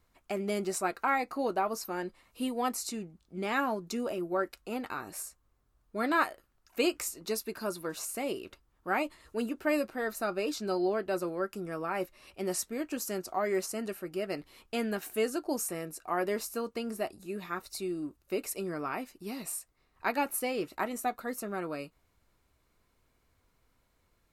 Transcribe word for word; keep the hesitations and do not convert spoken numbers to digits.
and then just like, all right, cool, that was fun. He wants to now do a work in us. We're not fixed just because we're saved, right? When you pray the prayer of salvation, the Lord does a work in your life. In the spiritual sense, are your sins are forgiven? In the physical sense, are there still things that you have to fix in your life? Yes. I got saved. I didn't stop cursing right away.